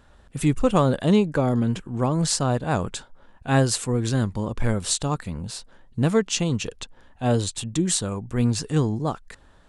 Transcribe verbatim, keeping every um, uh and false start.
If you put on any garment wrong side out, as for example a pair of stockings, never change it, as to do so brings ill luck.